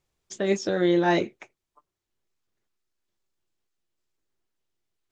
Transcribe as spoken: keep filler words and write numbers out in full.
So sorry. Like,